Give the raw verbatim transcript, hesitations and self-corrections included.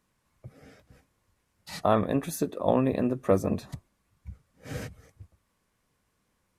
I'm interested only in the present.